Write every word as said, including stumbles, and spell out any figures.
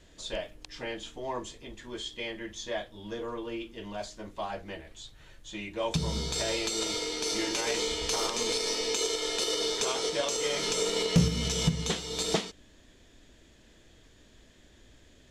set transforms into a standard set literally in less than five minutes. So you go from playing your nice calm cocktail gig